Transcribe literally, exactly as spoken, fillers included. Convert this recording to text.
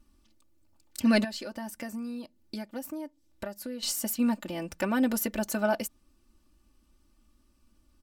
Moje další otázka zní, jak vlastně pracuješ se svýma klientkama, nebo jsi pracovala i